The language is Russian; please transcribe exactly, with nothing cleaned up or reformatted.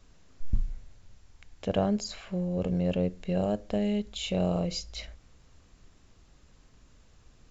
трансформеры пятая часть